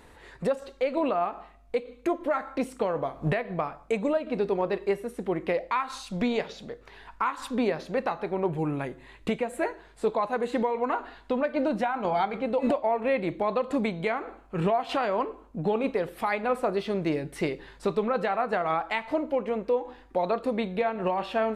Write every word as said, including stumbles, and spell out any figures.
Just এগুলা একটু practice করবা, দেখবা এগুলাই কিন্তু তোমাদের এসএসসি পরীক্ষায় আসবেই আসবে আসবেই আসবে তাতে কোনো ভুল নাই, ঠিক আছে? সো কথা বেশি বলবো না, তোমরা কিন্তু জানো আমি কিন্তু অলরেডি পদার্থবিজ্ঞান, রসায়ন, গণিতের ফাইনাল সাজেশন দিয়েছি। সো তোমরা যারা যারা এখন পর্যন্ত পদার্থবিজ্ঞান, রসায়ন